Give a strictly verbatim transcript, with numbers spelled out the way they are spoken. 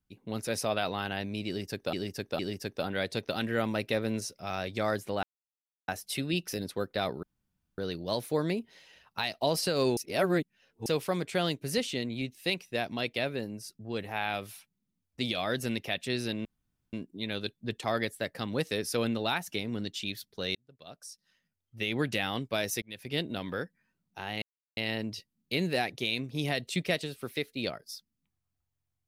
Once I saw that line, I immediately took the immediately took the immediately took the under. I took the under on Mike Evans uh, yards the last, last two weeks, and it's worked out re- really well for me. I also every so from a trailing position, you'd think that Mike Evans would have the yards and the catches and you know the the targets that come with it. So in the last game when the Chiefs played the Bucs, they were down by a significant number, I, and in that game he had two catches for fifty yards.